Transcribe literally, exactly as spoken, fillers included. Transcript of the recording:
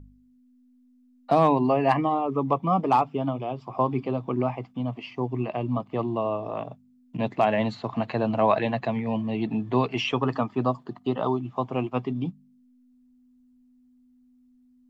اه والله، ده احنا ظبطناها بالعافية انا والعيال صحابي كده، كل واحد فينا في الشغل قال ما يلا نطلع العين السخنة كده نروق علينا كام يوم. الدو- الشغل كان فيه ضغط كتير قوي الفترة اللي فاتت دي.